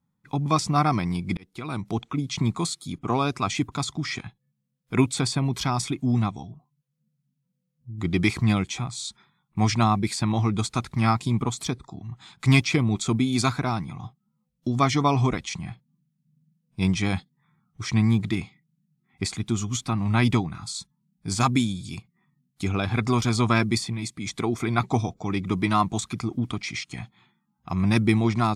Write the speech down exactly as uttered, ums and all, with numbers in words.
Obvaz na rameni, kde tělem pod klíční kostí prolétla šipka z kuše. Ruce se mu třásly únavou. Kdybych měl čas, možná bych se mohl dostat k nějakým prostředkům, k něčemu, co by jí zachránilo. Uvažoval horečně. Jenže už není kdy. Jestli tu zůstanu, najdou nás. Zabijí ji. Tihle hrdlořezové by si nejspíš troufli na kohokoliv, kdo by nám poskytl útočiště. A mne by možná